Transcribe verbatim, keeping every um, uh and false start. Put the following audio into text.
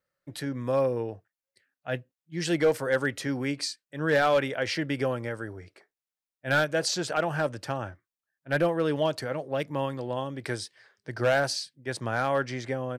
to mow, I usually go for every two weeks. In reality, I should be going every week. And I, that's just, I don't have the time. And I don't really want to. I don't like mowing the lawn because the grass gets my allergies going.